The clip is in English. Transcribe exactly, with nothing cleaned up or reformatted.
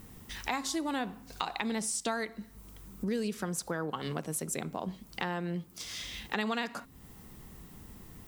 I actually want to, I'm going to start really from square one with this example. Um, and I want to